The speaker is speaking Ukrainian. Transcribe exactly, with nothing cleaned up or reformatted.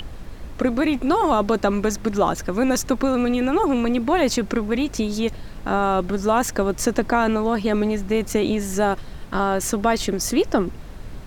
Приберіть ногу або там без будь ласка. Ви наступили мені на ногу, мені боляче, приберіть її, будь ласка. От це така аналогія, мені здається, із собачим світом.